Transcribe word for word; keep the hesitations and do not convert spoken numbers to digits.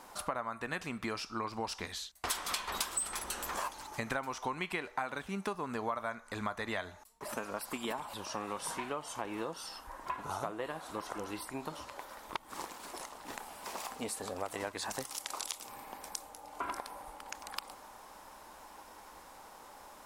para mantener limpios los bosques. Entramos con Miquel al recinto donde guardan el material. Esta es la astilla, esos son los silos, hay dos, dos ah. calderas, dos silos distintos. Y este es el material que se hace.